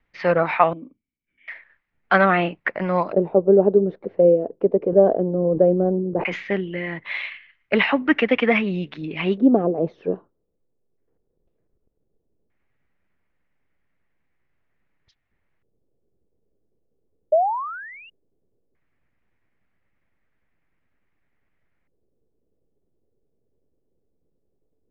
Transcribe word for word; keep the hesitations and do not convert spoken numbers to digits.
بصراحة انا معاك انه الحب لوحده مش كفاية كده كده، انه دايما بحس ال- الحب كده كده هيجي هيجي مع العشرة.